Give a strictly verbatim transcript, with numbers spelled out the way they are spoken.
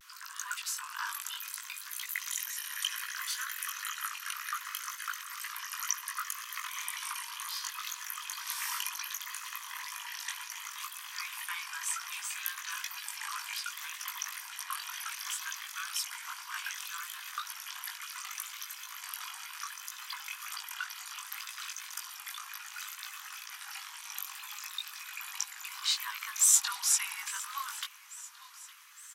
I can still see the monkeys.